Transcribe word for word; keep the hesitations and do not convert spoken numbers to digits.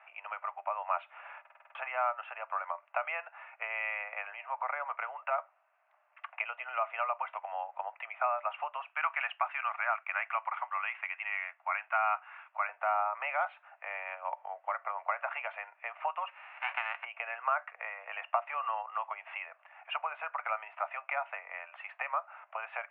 y no me he preocupado más. No sería, no sería problema. También eh, en el mismo correo me pregunta que lo tiene, al final lo ha puesto como, como optimizadas las fotos, pero que el espacio no es real, que en iCloud, por ejemplo, le dice que tiene cuarenta megas, eh, o, o perdón, cuarenta gigas en, en fotos, y que, y que en el Mac eh, el espacio no, no coincide. Eso puede ser porque la administración que hace el sistema puede ser